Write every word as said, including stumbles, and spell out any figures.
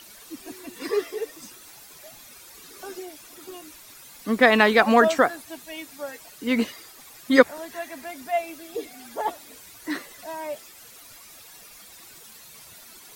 Okay, now you got more truck. You, you. I look like a big baby. All right.